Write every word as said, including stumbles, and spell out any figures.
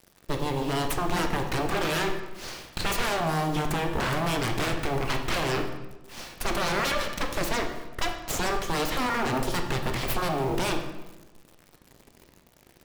이게 우리가 준비하고 있던 거래요. 가사는 여덟 마음에 맞아있던 것 같아요. 저도 옛날부터께서 꼭 지연키의 사연을 남기겠다고 다짐했는데